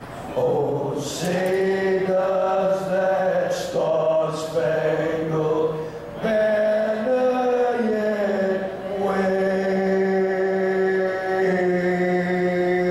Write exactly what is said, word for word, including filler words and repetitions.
Oh, say does that star-spangled banner yet wave?